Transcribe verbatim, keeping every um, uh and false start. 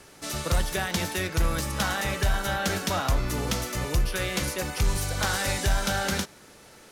Прочь гонит и грусть, ай да на рыбалку. Лучшее из всех чувств, ай да на рыбалку.